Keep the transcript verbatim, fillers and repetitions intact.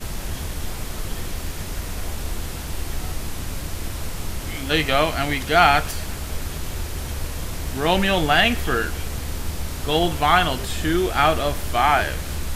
There you go, and we got Romeo Langford, gold vinyl, two out of five.